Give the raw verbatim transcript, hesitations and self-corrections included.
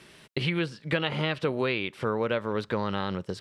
he was gonna have to wait for whatever was going on with this